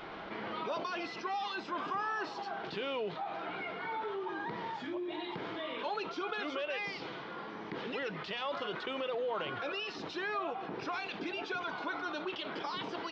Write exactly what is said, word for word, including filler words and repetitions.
The Magistral is reversed. Two. Two minutes remaining. Only two minutes. Two minutes. And we're down to the two-minute warning. And these two trying to pin each other quicker than we can possibly.